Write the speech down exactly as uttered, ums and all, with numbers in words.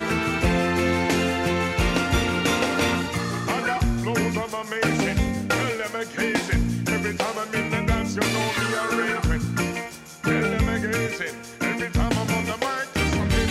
Every time I'm in the dance, you know me a raving. Tell them again, every time I'm on the mic.